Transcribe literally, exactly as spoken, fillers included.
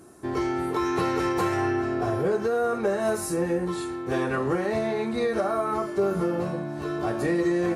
I heard the message, then I rang it off the hook. I didn't